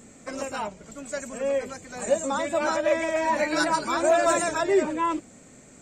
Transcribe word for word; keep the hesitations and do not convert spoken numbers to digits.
तुमच्यासाठी